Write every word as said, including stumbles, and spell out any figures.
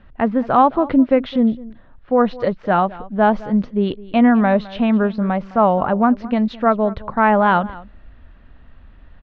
As this awful conviction forced itself thus into the innermost chambers of my soul, I once again struggled to cry aloud.